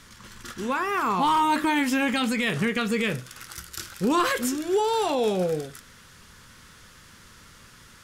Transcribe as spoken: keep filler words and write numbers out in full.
Wow. Oh my God, here it comes again. Here it comes again. What? Whoa.